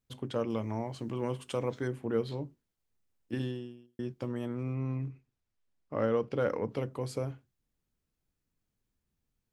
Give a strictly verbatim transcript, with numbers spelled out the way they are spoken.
escucharla, ¿no? Siempre es bueno escuchar Rápido y Furioso. Y, y también, a ver, otra, otra cosa.